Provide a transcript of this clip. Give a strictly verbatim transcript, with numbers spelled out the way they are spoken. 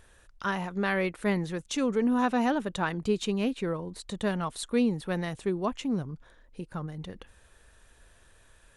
I have married friends with children who have a hell of a time teaching eight-year-olds to turn off screens when they're through watching them, he commented.